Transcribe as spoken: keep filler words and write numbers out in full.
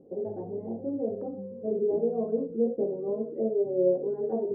en la página de Progreso. El día de hoy les tenemos eh, una tarjeta